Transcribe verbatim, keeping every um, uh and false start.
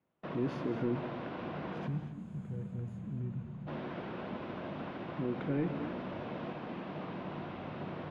Yes, okay. Okay, that's middle. Okay.